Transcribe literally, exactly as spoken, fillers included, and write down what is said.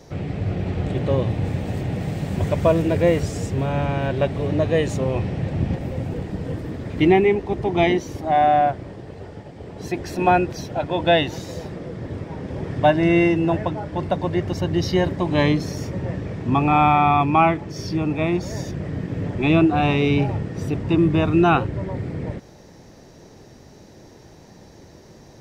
Ito, makapal na guys, malago na guys. So tinanim ko to guys uh, six months ago guys. Bali nung pagpunta ko dito sa disyerto guys, mga March yun guys. Ngayon ay September na.